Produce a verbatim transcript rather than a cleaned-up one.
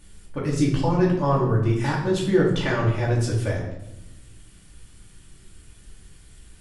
But as he plodded onward, the atmosphere of town had its effect.